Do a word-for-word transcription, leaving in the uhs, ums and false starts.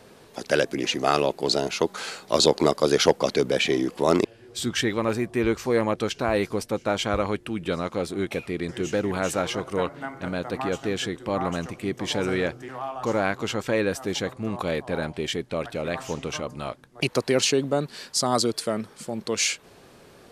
A települési vállalkozások, azoknak azért sokkal több esélyük van. Szükség van az itt élők folyamatos tájékoztatására, hogy tudjanak az őket érintő beruházásokról, emelte ki a térség parlamenti képviselője. Kara Ákos a fejlesztések munkahelyteremtését tartja a legfontosabbnak. Itt a térségben százötven fontos